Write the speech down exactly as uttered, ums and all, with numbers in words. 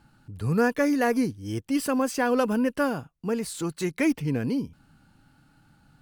धुनकै लागि यति समस्या आउला भन्ने त मैले सोचेकै थिइनँ नि!